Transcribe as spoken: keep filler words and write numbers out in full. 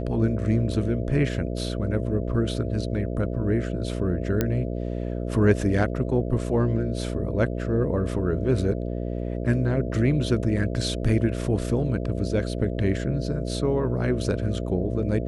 pull in dreams of impatience whenever a person has made preparations for a journey, for a theatrical performance, for a lecture, or for a visit, and now dreams of the anticipated fulfillment of his expectations, and so arrives at his goal the night